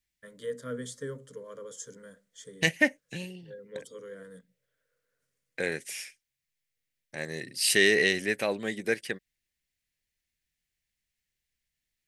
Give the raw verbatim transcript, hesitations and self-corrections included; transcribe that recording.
Yani G T A beşte yoktur o araba sürme şeyi. e, motoru yani. Evet. Yani şeye ehliyet almaya giderken